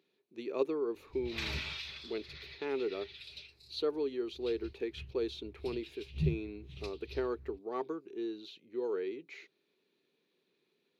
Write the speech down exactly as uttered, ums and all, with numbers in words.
The other of whom went to Canada several years later, takes place in twenty fifteen. Uh, the character Robert is your age.